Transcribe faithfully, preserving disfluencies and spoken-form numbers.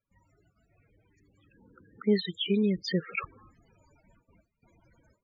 Изучение цифр.